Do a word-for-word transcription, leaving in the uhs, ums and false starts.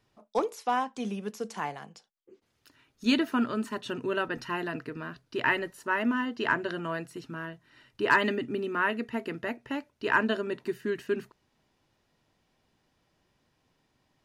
Und zwar die Liebe zu Thailand. Jede von uns hat schon Urlaub in Thailand gemacht. Die eine zweimal, die andere neunzig Mal. Die eine mit Minimalgepäck im Backpack, die andere mit gefühlt fünf